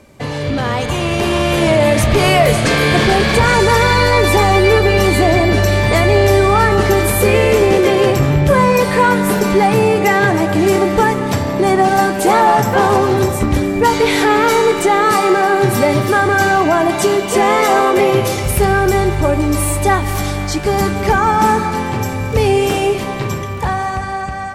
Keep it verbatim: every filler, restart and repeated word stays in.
My ears pierced with the diamonds and rubies, and anyone could see me play across the playground. I can even put little telephones right behind the diamonds. Then if Mama wanted to tell me some important stuff, she could call